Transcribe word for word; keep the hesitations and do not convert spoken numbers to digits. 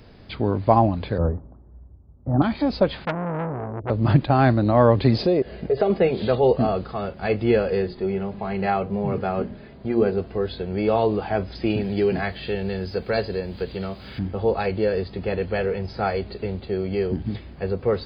were voluntary. And I had such fun of my time in R O T C. It's something, the whole uh, idea is to, you know, find out more about you as a person. We all have seen you in action as the president, but, you know, the whole idea is to get a better insight into you as a person.